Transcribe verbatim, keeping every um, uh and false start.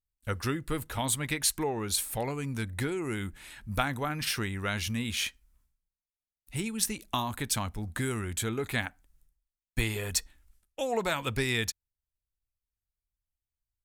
A group of cosmic explorers following the guru, Bhagwan Shree Rajneesh. He was the archetypal guru to look at. Beard. All about the beard.